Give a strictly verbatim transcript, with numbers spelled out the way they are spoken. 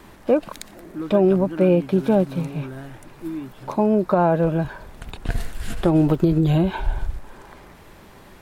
Trồng bắp bè thì cho chị không cả rồi là trồng bắp nhẹ nhẹ